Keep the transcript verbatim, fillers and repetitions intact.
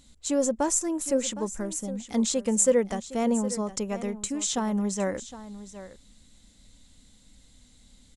She was a bustling, sociable person, and she considered that Fanny was altogether too shy and reserved.